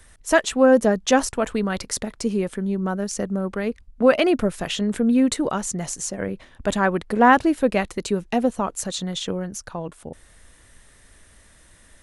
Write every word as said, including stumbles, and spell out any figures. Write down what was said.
"Such words are just what we might expect to hear from you, mother," said Mowbray. "Were any profession from you to us necessary, but I would gladly forget that you have ever thought such an assurance called for."